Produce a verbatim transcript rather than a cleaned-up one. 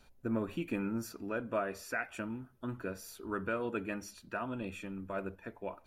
The Mohicans, led by Sachem Uncas, rebelled against domination by the Pequot.